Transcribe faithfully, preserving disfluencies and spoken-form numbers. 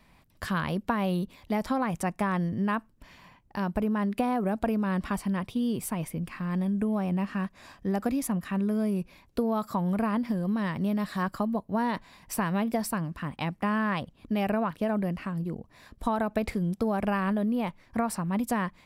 ขายไปแล้วเท่าไหร่จากการนับปริมาณแก้วหรือปริมาณภาชนะที่ใส่สินค้านั้นด้วยนะคะแล้วก็ที่สำคัญเลยตัวของร้านเหอหมาเนี่ยนะคะเขาบอกว่าสามารถจะสั่งผ่านแอปได้ในระหว่างที่เราเดินทางอยู่พอเราไปถึงตัวร้านแล้วเนี่ยเราสามารถที่จะ